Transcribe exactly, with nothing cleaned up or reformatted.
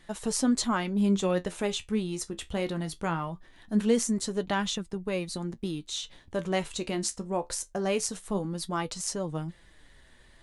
For some time he enjoyed the fresh breeze which played on his brow, and listened to the dash of the waves on the beach, that left against the rocks a lace of foam as white as silver.